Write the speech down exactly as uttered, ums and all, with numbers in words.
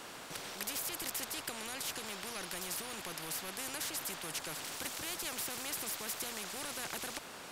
К десяти тридцати коммунальщиками был организован подвоз воды на шести точках. Предприятием совместно с властями города отрабатывали